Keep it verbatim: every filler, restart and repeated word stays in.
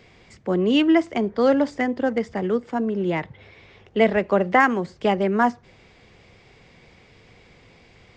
disponibles en todos los centros de salud familiar. Les recordamos que además